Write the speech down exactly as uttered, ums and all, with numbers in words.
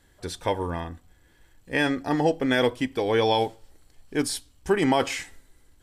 this cover on. And I'm hoping that'll keep the oil out. It's pretty much